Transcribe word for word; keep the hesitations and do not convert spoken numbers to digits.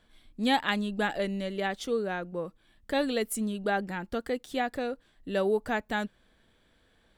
nye anyigba enelia tso ɣea gbɔ, ke ɣletinyigba gãtɔ kekeake le wo katã